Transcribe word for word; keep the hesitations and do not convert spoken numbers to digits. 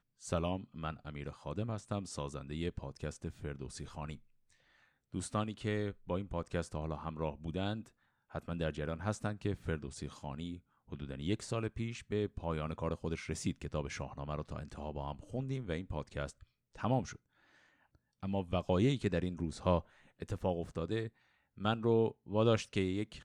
سلام، من امیر خادم هستم، سازنده پادکست فردوسی خانی. دوستانی که با این پادکست حالا همراه بودند حتما در جریان هستند که فردوسی خانی حدوداً یک سال پیش به پایان کار خودش رسید. کتاب شاهنامه رو تا انتها با هم خوندیم و این پادکست تمام شد. اما وقایعی که در این روزها اتفاق افتاده من رو واداشت که یک